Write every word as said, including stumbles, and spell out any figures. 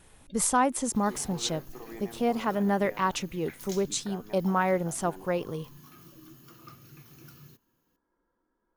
Besides his marksmanship, the kid had another attribute for which he admired himself greatly.